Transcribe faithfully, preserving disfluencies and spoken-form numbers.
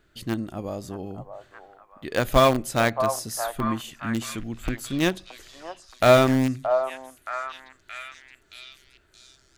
aber so die Erfahrung zeigt, dass es für mich nicht so gut funktioniert. Ähm,